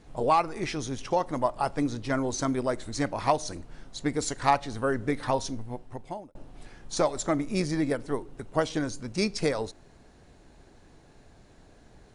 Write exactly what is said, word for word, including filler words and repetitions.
A lot of the issues he's talking about are things the General Assembly likes. For example, housing. Speaker Shekarchi is a very big housing pro proponent. So it's going to be easy to get through. The question is the details.